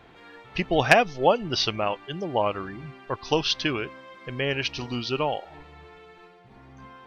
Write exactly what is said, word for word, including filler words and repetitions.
People have won this amount in the lottery, or close to it, and managed to lose it all.